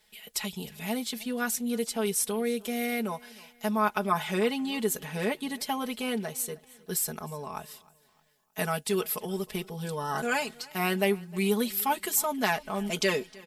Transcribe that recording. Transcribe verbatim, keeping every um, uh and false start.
taking advantage of you, asking you to tell your story again? Or am I am I hurting you? Does it hurt you to tell it again? They said, listen, I'm alive. And I do it for all the people who aren't. Correct. And they really focus on that. On They do.